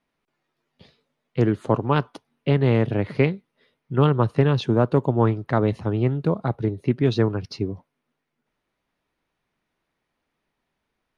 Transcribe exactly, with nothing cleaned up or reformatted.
El format N R G no almacena su dato como encabezamiento a principios de un archivo.